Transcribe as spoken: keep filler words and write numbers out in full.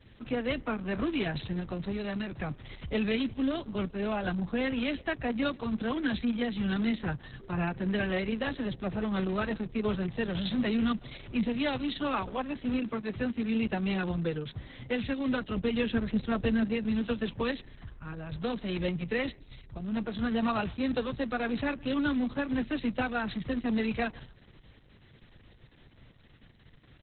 de Par de Rubias, en el concello de Amerca. El vehículo golpeó a la mujer y esta cayó contra unas sillas y una mesa. Para atender a la herida se desplazaron al lugar efectivos del cero sesenta y uno y se dio aviso a Guardia Civil, Protección Civil y también a bomberos. El segundo atropello se registró apenas diez minutos después, a las doce y veintitrés, cuando una persona llamaba al ciento doce para avisar que una mujer necesitaba asistencia médica